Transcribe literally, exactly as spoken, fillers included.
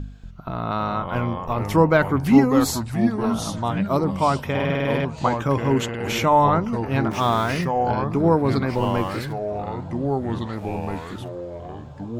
Uh, and on Throwback uh, Reviews, Throwback Reviews uh, my other podcast, my co-host Sean co-host and I, Sean uh, Dora wasn't able to make this. Uh, Dora wasn't able to make this.